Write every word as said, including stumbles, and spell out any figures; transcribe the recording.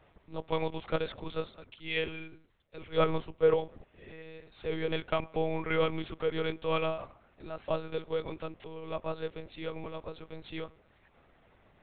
no podemos buscar excusas. Aquí el, el rival nos superó, eh, se vio en el campo un rival muy superior en todas la, en las fases del juego, en tanto la fase defensiva como la fase ofensiva.